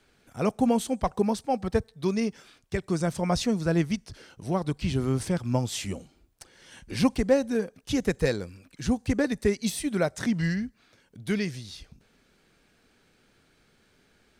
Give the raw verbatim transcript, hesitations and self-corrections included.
Alors commençons par le commencement, peut-être donner quelques informations et vous allez vite voir de qui je veux faire mention. Jochébed, qui était-elle? Jochébed était issue de la tribu de Lévi.